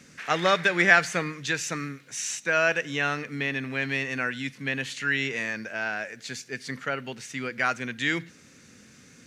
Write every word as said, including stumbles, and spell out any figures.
I love that we have some just some stud young men and women in our youth ministry, and uh, it's just it's incredible to see what God's going to do.